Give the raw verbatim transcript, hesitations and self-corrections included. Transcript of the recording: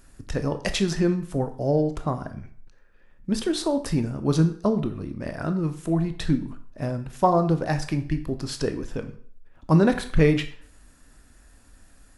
The tale etches him for all time. Mister Saltina was an elderly man of forty-two, and fond of asking people to stay with him. On the next page,